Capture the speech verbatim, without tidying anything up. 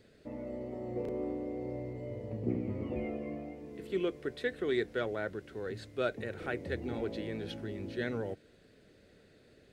If you look particularly at Bell Laboratories, but at high technology industry in general,